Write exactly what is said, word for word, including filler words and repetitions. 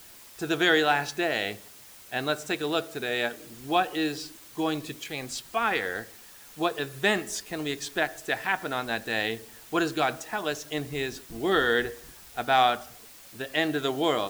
to the very last day. And let's take a look today at what is going to transpire. What events can we expect to happen on that day? What does God tell us in his word about the end of the world?